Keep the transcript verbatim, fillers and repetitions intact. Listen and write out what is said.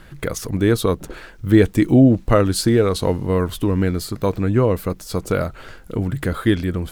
Om det är så att W T O paralyseras av vad de stora medlemsstaterna gör för att så att säga olika skiljedoms